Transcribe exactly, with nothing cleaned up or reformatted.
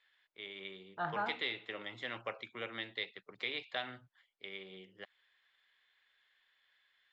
Eh, ¿por qué Ajá. te, te lo menciono particularmente este? Porque ahí están eh,